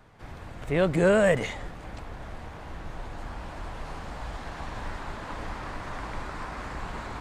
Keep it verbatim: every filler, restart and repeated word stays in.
Feel good.